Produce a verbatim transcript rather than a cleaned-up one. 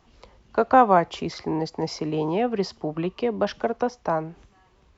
какова численность населения в республике башкортостан